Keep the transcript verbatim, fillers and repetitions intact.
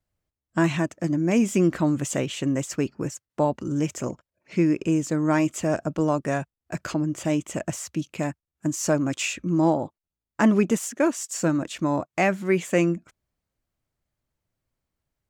I had an amazing conversation this week with Bob Little, who is a writer, a blogger, a commentator, a speaker, and so much more. And we discussed so much more, everything